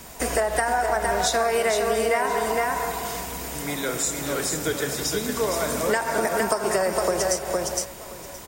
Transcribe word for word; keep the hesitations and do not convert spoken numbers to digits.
Se trataba cuando yo era Elvira. mil novecientos ochenta y cinco. No, un poquito después. después.